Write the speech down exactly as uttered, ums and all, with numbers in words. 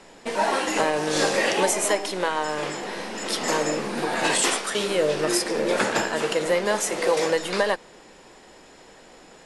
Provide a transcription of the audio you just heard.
Euh, moi, c'est ça qui m'a qui m'a beaucoup surpris lorsque, avec Alzheimer, c'est qu'on a du mal à